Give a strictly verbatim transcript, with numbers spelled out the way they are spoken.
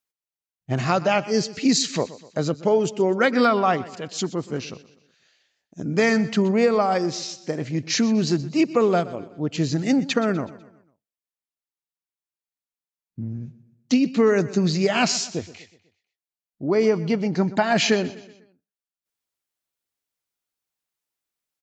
and how that is peaceful as opposed to a regular life that's superficial. And then to realize that if you choose a deeper level, which is an internal, deeper, enthusiastic way of giving compassion,